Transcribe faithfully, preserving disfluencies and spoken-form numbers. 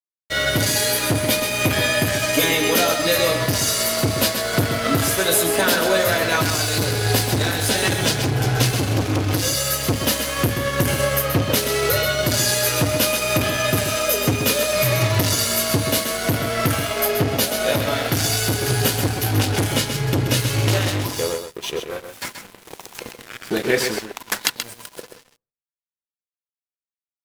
Gang, what up, nigga? I'm just feeling some kind of way right now, my nigga. You understand? Yeah, man. Shit, man. This is